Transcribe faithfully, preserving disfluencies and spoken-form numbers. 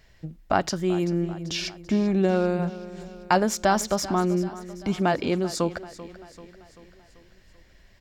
Batterien, Stühle, alles das, was man nicht mal eben so